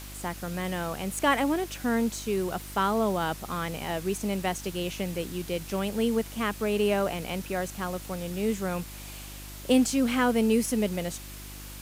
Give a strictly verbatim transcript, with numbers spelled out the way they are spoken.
Sacramento. And Scott, I want to turn to a follow-up on a recent investigation that you did jointly with Cap Radio and N P R's California Newsroom into how the Newsom administration